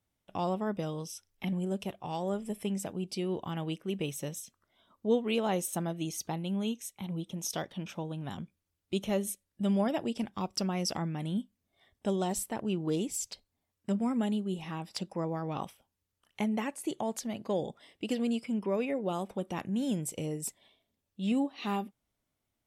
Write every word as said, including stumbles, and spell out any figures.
all of our bills and we look at all of the things that we do on a weekly basis, we'll realize some of these spending leaks and we can start controlling them. Because the more that we can optimize our money, the less that we waste, the more money we have to grow our wealth. And that's the ultimate goal, because when you can grow your wealth, what that means is you have